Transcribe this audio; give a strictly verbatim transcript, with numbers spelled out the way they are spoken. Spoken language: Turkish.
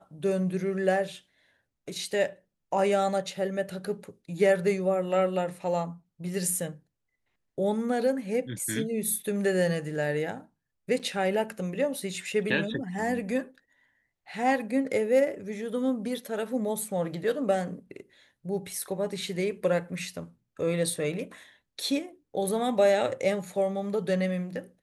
döndürürler. İşte ayağına çelme takıp yerde yuvarlarlar falan, bilirsin. Onların Hı hı. hepsini üstümde denediler ya. Ve çaylaktım, biliyor musun? Hiçbir şey bilmiyordum. Gerçekten Her mi? gün her gün eve vücudumun bir tarafı mosmor gidiyordum. Ben e, bu psikopat işi deyip bırakmıştım. Öyle söyleyeyim. Ki o zaman bayağı en formumda dönemimdim.